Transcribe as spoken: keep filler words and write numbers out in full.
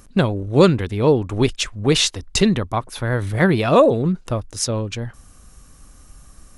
No wonder the old witch wished the tinder box for her very own, thought the soldier.